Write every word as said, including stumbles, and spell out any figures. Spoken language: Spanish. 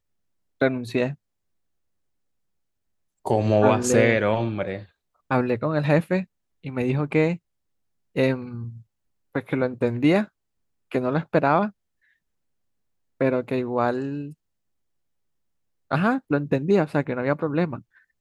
Renuncié. ¿Cómo va a ser, Hablé, hombre? hablé con el jefe y me dijo que, em, pues que lo entendía, que no lo esperaba, pero que igual, ajá, lo entendía, o sea, que no había problema.